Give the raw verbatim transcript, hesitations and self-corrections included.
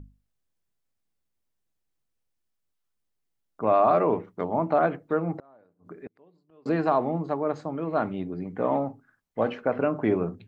Claro, fica à vontade de perguntar. Todos os meus ex-alunos agora são meus amigos, então pode ficar tranquila.